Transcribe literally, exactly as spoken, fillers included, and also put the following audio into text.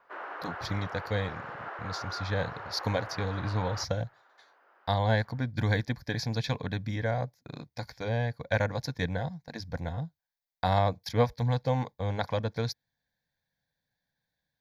to upřímně takový, myslím si, že zkomercializoval se. Ale jakoby druhý typ, který jsem začal odebírat, tak to je jako Era dvacet jedna, tady z Brna. A třeba v tomhletom nakladatelství